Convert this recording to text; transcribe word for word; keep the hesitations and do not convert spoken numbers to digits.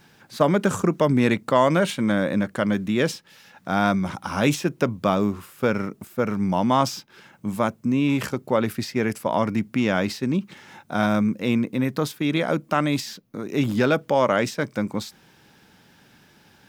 saam met 'n groep Amerikaners en 'n en 'n Kanadees, um, huise te bou vir, vir mamas wat nie gekwalifiseer het vir R D P-huise nie. Um, en, en het ons vir hierdie ou tannies 'n hele paar huise, ek dink ons